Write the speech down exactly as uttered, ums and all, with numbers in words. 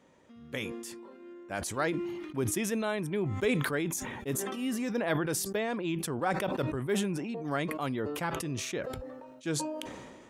Bait. That's right, with Season nine's new bait crates, it's easier than ever to spam eat to rack up the provisions eaten rank on your captain's ship. Just